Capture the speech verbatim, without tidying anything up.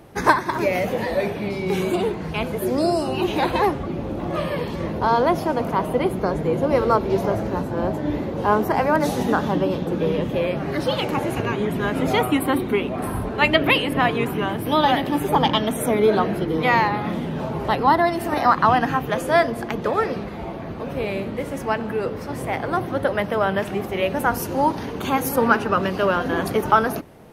Yes, I agree. Guys, it's me. uh, let's show the class. Today's Thursday, so we have a lot of useless classes. Um, so everyone is just not having it today, okay? Actually, the classes are not useless. It's just useless breaks. Like the break is not useless. No, like the classes are like unnecessarily long today. Yeah. Like why do I need so many hour and a half lessons? I don't. Okay, this is one group. So sad. A lot of people took mental wellness leave today because our school cares so much about mental wellness. It's honestly